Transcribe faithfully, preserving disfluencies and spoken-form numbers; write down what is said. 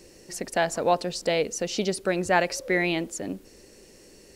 success at Walters State. So she just brings that experience and